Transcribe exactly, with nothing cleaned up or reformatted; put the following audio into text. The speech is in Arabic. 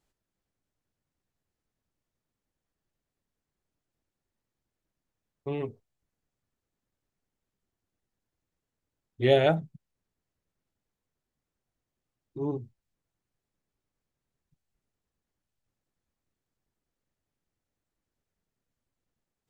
مم. ياه. مم.